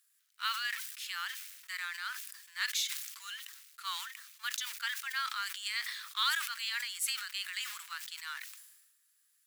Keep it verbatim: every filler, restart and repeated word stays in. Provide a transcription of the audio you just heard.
அவர் கியால், தரானா, நக்ஷ், குல், கவுல் மற்றும் கல்பனா ஆகிய ஆறு வகையான இசை வகைகளை உருவாக்கினார்.